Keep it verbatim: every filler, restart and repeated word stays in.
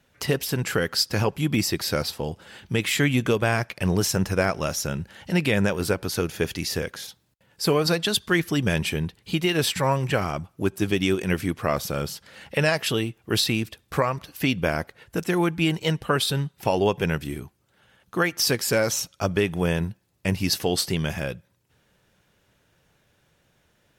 tips and tricks to help you be successful, make sure you go back and listen to that lesson. And again, that was episode fifty-six. So as I just briefly mentioned, he did a strong job with the video interview process and actually received prompt feedback that there would be an in-person follow-up interview. Great success, a big win, and he's full steam ahead.